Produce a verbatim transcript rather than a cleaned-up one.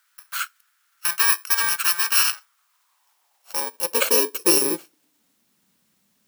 episode two